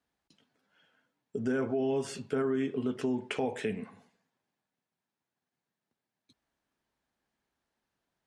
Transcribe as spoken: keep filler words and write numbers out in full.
There was very little talking.